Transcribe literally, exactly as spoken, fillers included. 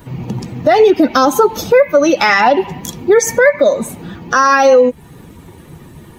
Then you can also carefully add your sparkles. I